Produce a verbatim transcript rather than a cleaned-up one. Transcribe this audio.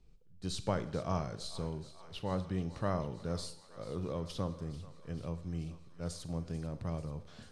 despite the odds. So as far as being proud, that's uh, of something and of me. That's one thing I'm proud of.